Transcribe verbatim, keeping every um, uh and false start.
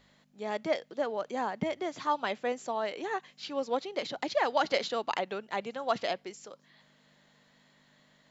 ya that that was ya that that's how my friend saw it. Ya, she was watching that show. Actually, I watched that show, but I don't I didn't watch the episode.